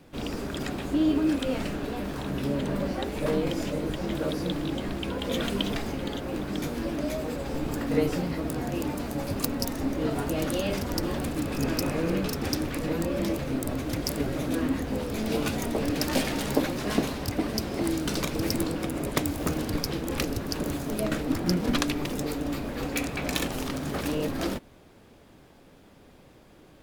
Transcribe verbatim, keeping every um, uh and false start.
Sí, buenos días. Tres. De ayer.